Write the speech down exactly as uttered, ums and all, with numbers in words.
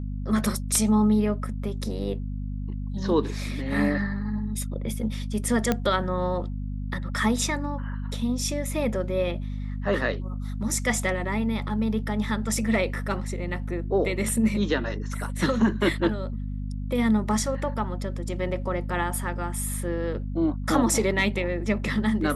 まあ、どっちも魅力的に、そうですね。あーそうですね。実はちょっとあの、あの会社の研修制度で、はいはい。あの、もしかしたら来年アメリカに半年ぐらい行くかもしれなくってお、ですね。いいじゃないですか。そう、あの、で、あの、場所とかもちょっと自分でこれから探すうん、うん、かもしれうん。ないという状況なんでなす